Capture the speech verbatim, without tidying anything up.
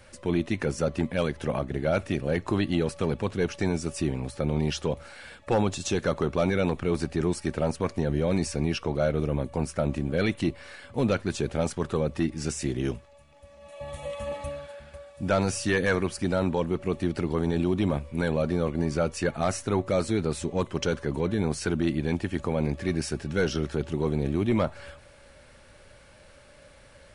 politika, zatim elektroagregati, lekovi i ostale potrepštine za civilno stanovništvo. Pomoći će, kako je planirano, preuzeti ruski transportni avioni sa niškog aerodroma Konstantin Veliki, odakle će transportovati za Siriju. Danas je Evropski dan borbe protiv trgovine ljudima. Nevladina organizacija Astra ukazuje da su od početka godine u Srbiji identifikovane trideset dve žrtve trgovine ljudima,